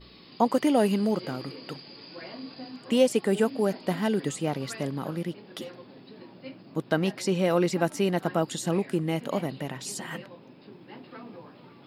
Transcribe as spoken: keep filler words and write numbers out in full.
Onko tiloihin murtauduttu? Tiesikö joku, että hälytysjärjestelmä oli rikki? Mutta miksi he olisivat siinä tapauksessa lukinneet oven perässään?